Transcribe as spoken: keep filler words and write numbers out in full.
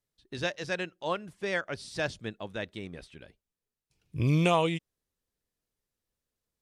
Is that is that an unfair assessment of that game yesterday? No, you